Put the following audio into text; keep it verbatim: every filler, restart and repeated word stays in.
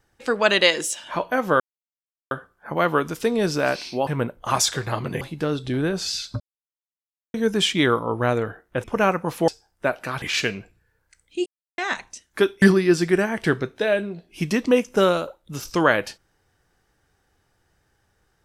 for what it is. However, however, the thing is that while him an Oscar nominee, he does do this earlier this year, or rather, and put out a performance that got him. He can act. He really is a good actor, but then he did make the the threat.